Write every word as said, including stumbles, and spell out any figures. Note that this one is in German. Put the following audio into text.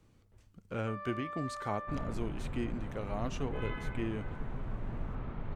Äh, Bewegungskarten, also ich gehe in die Garage oder ich gehe